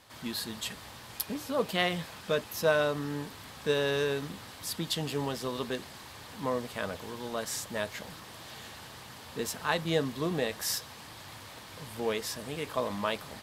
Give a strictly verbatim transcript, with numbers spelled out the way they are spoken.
usage. This is okay, but um, the speech engine was a little bit more mechanical, a little less natural. This I B M Bluemix voice, I think they call him Michael.